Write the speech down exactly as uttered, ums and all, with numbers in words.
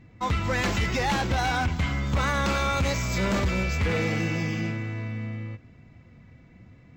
All friends together, fun on this summer's day.